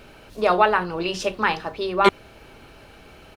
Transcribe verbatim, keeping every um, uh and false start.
เดี๋ยววันหลังหนูรีเช็คใหม่ค่ะพี่ว่า